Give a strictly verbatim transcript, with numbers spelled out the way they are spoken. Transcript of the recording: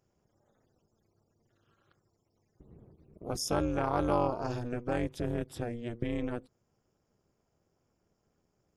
وصل على أهل بيته الطيبين